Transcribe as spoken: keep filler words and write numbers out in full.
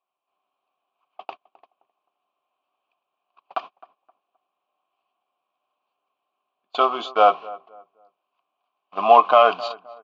It's obvious that the more cards